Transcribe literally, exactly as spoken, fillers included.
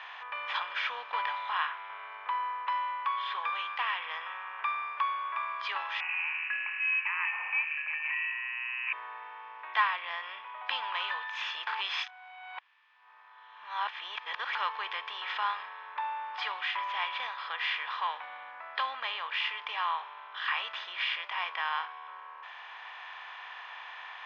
曾说过的话，所谓大人就是大人，并没有其可贵的地方，就是在任何时候都没有失掉孩提时代的